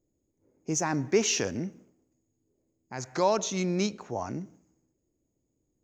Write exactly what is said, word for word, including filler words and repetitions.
His ambition, as God's unique one,